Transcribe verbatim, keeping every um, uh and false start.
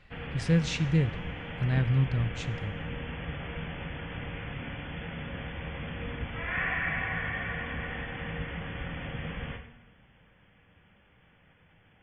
He says she did, and I have no doubt she did.